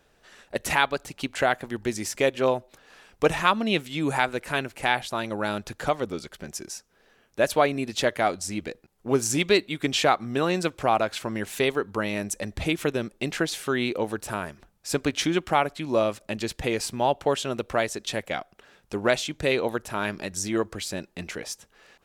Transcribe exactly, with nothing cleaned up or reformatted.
a tablet to keep track of your busy schedule. But how many of you have the kind of cash lying around to cover those expenses? That's why you need to check out Zeebit. With Zeebit, you can shop millions of products from your favorite brands and pay for them interest-free over time. Simply choose a product you love and just pay a small portion of the price at checkout. The rest you pay over time at zero percent interest.